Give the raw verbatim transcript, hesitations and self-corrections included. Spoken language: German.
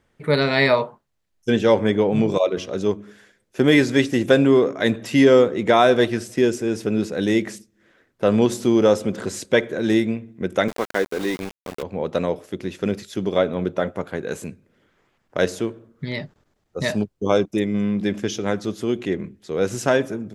Quälerei auch. Finde ich auch mega unmoralisch. Also für mich ist wichtig, wenn du ein Tier, egal welches Tier es ist, wenn du es erlegst, dann musst du das mit Respekt erlegen, mit Dankbarkeit erlegen und auch mal dann auch wirklich vernünftig zubereiten und mit Dankbarkeit essen. Weißt du? Ja. Das Ja. musst du halt dem, dem Fisch dann halt so zurückgeben. So, es ist halt,